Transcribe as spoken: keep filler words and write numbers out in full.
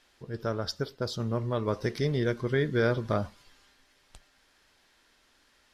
Eta lastertasun normal batekin irakurri behar da.